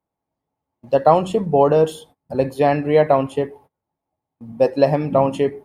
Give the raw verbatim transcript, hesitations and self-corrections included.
The township borders Alexandria Township, Bethlehem Township.